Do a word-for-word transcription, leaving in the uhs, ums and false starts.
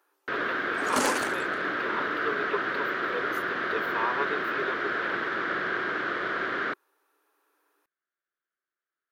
Andere jedoch begrenzt, damit der Fahrer den Fehler bemerkt.